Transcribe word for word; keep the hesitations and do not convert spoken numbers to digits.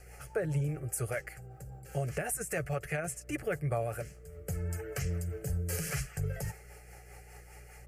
Berlin und zurück. Und das ist der Podcast Die Brückenbauerin.